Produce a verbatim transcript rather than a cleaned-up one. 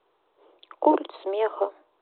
культ смеха